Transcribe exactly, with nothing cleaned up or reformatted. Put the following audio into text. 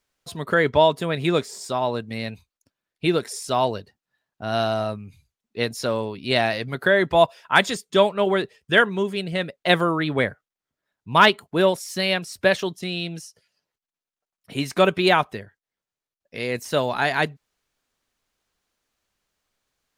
McCrary Ball doing? He looks solid, man. He looks solid. Um, and so, yeah, McCrary Ball, I just don't know where they're moving him everywhere. Mike, Will, Sam, special teams. He's going to be out there. And so I, I